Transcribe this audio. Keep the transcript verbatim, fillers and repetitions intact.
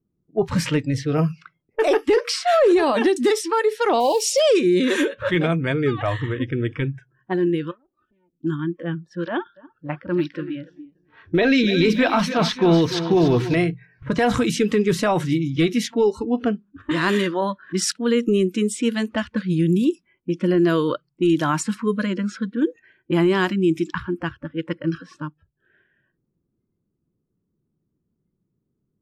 opgesluit nie, Sura? Ek dink so, ja, dit dis wat die verhaal sê. Goeienaand Melanie en welkom by Ek en my kind. Hallo Neville. Naand, uh, Sura, lekker om hier te wees. Melanie, jy is by Astra skool, skoolhoof, nee? Vertel ons gou ietsie omtrent jouself, jy, jy het die skool geopen? Ja, Neville, die skool het negentien sewenentagtig Junie, het hulle nou die laaste voorbereidings gedoen. Januarie negentien agt agt het ek ingestap.